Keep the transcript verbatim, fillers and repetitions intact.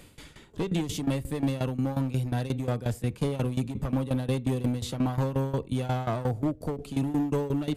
Radio Shima F M ya Rumonge na Radio Agaseke ya Ruyigi pamoja na Radio Remesha Mahoro ya huko Kirundo na